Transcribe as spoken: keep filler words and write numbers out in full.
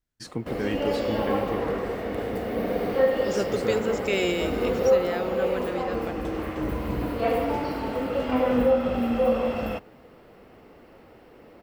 Es complicadito, es complicadito. O sea, ¿tú O sea, piensas que eso sería una buena vida para...